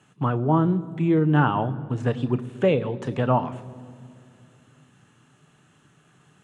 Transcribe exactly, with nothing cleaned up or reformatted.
My one fear now was that he would fail to get off.